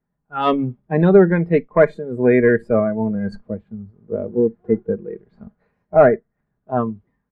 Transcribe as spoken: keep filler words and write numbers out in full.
Um, I know they're going to take questions later, so I won't ask questions. Uh, we'll take that later. So, all right. Um,